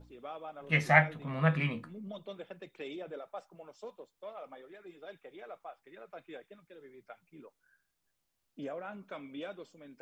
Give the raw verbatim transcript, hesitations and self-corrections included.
llevaban a los Exacto, como una clínica. Un montón de gente creía de la paz como nosotros. Toda la mayoría de Israel quería la paz, quería la tranquilidad. ¿Quién no quiere vivir tranquilo? Y ahora han cambiado su mentalidad.